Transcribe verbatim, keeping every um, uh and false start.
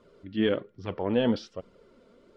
где заполняемость